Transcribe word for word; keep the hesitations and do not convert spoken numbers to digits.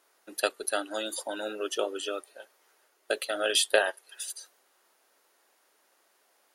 تک و تنها این خانم رو جا به جا کرد و کمرش درد گرفت.